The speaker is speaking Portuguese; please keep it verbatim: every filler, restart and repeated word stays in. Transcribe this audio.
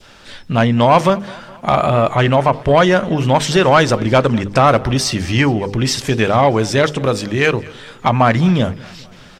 Na Inova, a, a Inova apoia os nossos heróis, a Brigada Militar, a Polícia Civil, a Polícia Federal, o Exército Brasileiro, a Marinha,